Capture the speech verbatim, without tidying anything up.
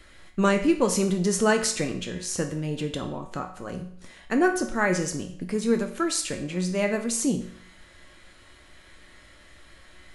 My people seem to dislike strangers, said the major domo thoughtfully, and that surprises me, because you are the first strangers they have ever seen.